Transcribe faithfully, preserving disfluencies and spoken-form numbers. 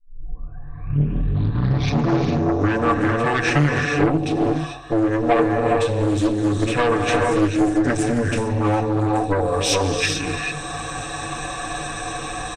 may not be collection short, or you might want to use it with the challenge if you do not require solitude.